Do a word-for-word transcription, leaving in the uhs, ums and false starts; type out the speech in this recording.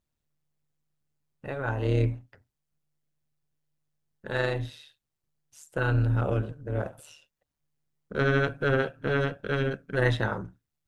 عيب عليك. ماشي، استنى هقولك دلوقتي. م- م- م- م- ماشي يا عم.